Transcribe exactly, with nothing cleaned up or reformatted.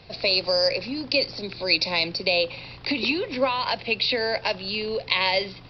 a favor, if you get some free time today, could you draw a picture of you as